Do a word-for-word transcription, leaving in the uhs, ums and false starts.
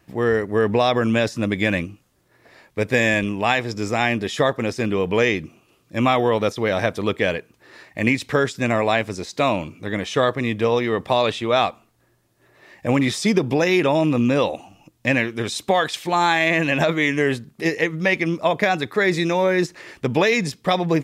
we're, we're a blobbering mess in the beginning. But then life is designed to sharpen us into a blade. In my world, that's the way I have to look at it. And each person in our life is a stone. They're going to sharpen you, dull you, or polish you out. And when you see the blade on the mill, and there, there's sparks flying, and I mean, there's it, it making all kinds of crazy noise, the blade's probably